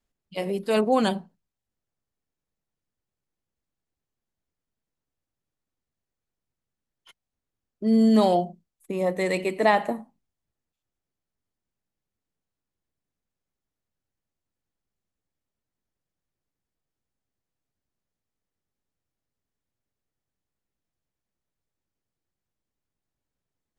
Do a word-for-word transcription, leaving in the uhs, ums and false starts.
¿Ya has visto alguna? No, fíjate de qué trata.